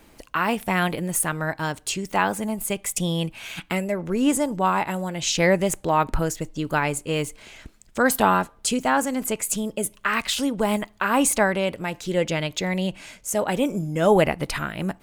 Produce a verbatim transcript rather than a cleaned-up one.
I found in the summer of two thousand sixteen. And the reason why I want to share this blog post with you guys is, first off, two thousand sixteen is actually when I started my ketogenic journey. So I didn't know it at the time,